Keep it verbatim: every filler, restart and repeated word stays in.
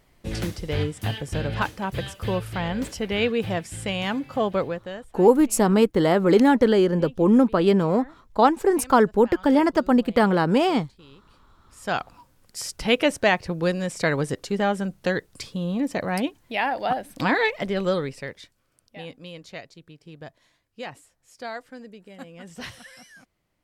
To today's episode of Hot Topics Cool Friends. Today we have Sam Colbert with us. Covid சமயத்துல வெளிநாட்டுல இருந்த பொண்ணும் பையனும் conference call போட்டு கல்யாணத்தை பண்ணிக்கிட்டாங்களாமே. So, take us back to when this started. Was it two thousand thirteen? Is that right? Yeah, it was. All right. I did a little research. Yeah. Me, me and ChatGPT, but yes, start from the beginning.